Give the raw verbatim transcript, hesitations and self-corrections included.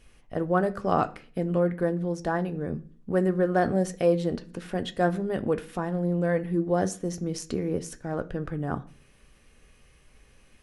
At one o'clock in Lord Grenville's dining room, when the relentless agent of the French government would finally learn who was this mysterious Scarlet Pimpernel.